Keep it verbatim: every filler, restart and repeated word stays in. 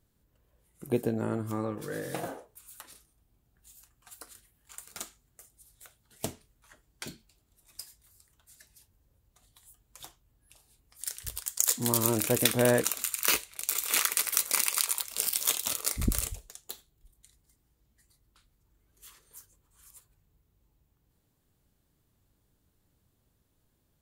Get the non-hollow red. Come on, second pack.